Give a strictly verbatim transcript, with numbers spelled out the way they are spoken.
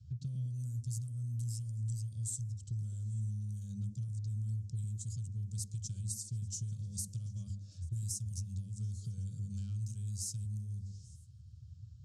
To poznałem dużo, dużo osób, które naprawdę mają pojęcie choćby o bezpieczeństwie, czy o sprawach samorządowych, meandry Sejmu